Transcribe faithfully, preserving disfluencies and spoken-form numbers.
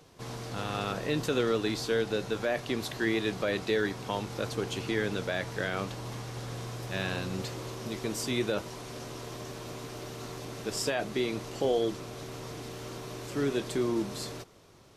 uh, into the releaser. The, the vacuum's created by a dairy pump. That's what you hear in the background. And you can see the, the sap being pulled through the tubes.